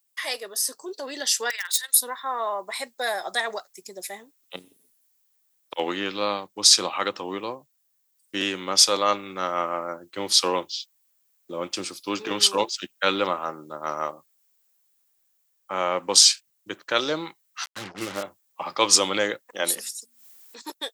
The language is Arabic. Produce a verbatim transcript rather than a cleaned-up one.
حاجة بس تكون طويلة شوية عشان بصراحة باحب أضيّع وقت كده فاهم؟ إمم، طويلة بُصّي لو حاجة طويلة في مثلًا Game of Thrones لو أنتِ ما شُفتوش Game of إمم. Thrones بيتكلّم عن آآ بُصّي، بيتكلّم عن أحقاب زمنية يعني شُفت